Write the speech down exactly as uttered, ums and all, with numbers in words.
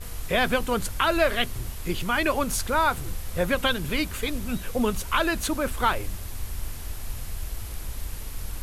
Er wird uns alle retten. Ich meine uns Sklaven. Er wird einen Weg finden, um uns alle zu befreien.